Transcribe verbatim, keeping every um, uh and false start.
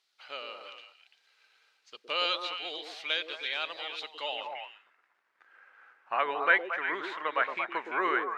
Heard. The birds have all fled and the animals are gone. I will make Jerusalem a heap of ruins.